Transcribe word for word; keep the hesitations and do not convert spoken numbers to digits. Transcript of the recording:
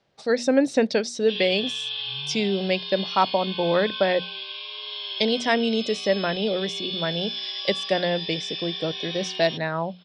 offer some incentives to the banks to make them hop on board, but anytime you need to send money or receive money, it's going to basically go through this FedNow